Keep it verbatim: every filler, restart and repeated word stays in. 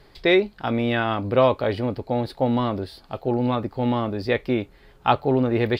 Tem a minha broca junto com os comandos, a coluna de comandos e aqui a coluna de revestimento.